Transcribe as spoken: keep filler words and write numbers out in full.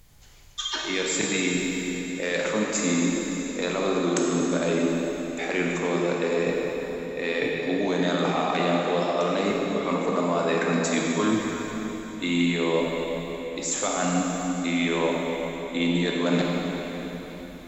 iyo sidii ee runtii ee labada dowladoodba ay xiriirkooda ee ee ugu weynaan lahaa ayaan ku wada hadalnay wuxuuna ku dhammaaday runtii gul iyo isfahan iyo iyo niyad wanaag